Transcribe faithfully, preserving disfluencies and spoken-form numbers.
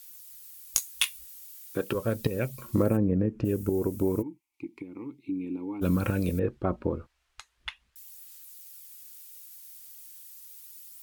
Katuka adek ma rangine tye buruburu kiketo i nge lawala ma rangine papul.